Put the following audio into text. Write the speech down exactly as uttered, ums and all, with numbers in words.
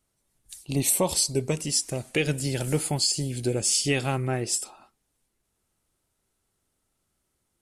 Les forces de Batista perdirent l'offensive de la Sierra Maestra.